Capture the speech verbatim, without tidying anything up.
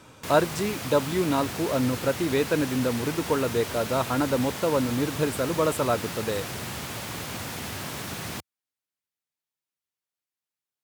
ಅರ್ಜಿ ಡಬ್ಲ್ಯೂ ನಾಲ್ಕು ಅನ್ನು ಪ್ರತಿ ವೇತನದಿಂದ ಮುರಿದುಕೊಳ್ಳಬೇಕಾದ ಹಣದ ಮೊತ್ತವನ್ನು ನಿರ್ಧರಿಸಲು ಬಳಸಲಾಗುತ್ತದೆ.